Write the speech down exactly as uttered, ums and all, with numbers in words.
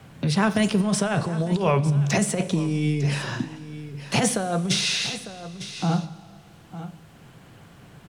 مش عارف أنا كيف نوصل لكم الموضوع. بتحس هيك تحسها مش